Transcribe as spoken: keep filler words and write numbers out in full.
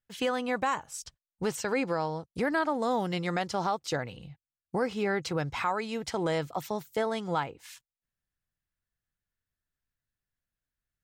feeling your best. With Cerebral, you're not alone in your mental health journey. We're here to empower you to live a fulfilling life.